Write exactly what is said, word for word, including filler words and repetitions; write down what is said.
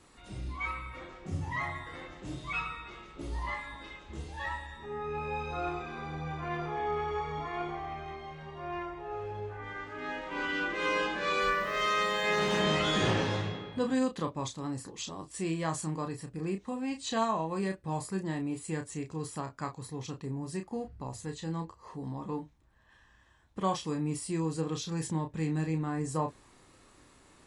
Dobro jutro, poštovani slušalci. Ja sam Gorica Pilipović, a ovo je posljednja emisija ciklusa Kako slušati muziku, posvećenog humoru. Prošlu emisiju završili smo primerima iz